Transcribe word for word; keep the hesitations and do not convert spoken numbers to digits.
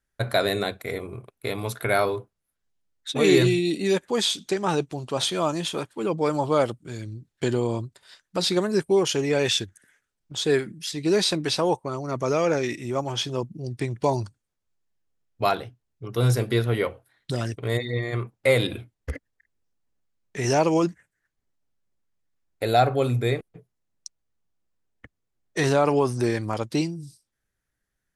la cadena que, que hemos creado. Sí, Muy bien. y, y después temas de puntuación, eso después lo podemos ver, eh, pero básicamente el juego sería ese. No sé, si querés empezar vos con alguna palabra y, y vamos haciendo un ping pong. Vale, entonces empiezo yo. Dale. Em, el, El árbol, el árbol de, el árbol de Martín,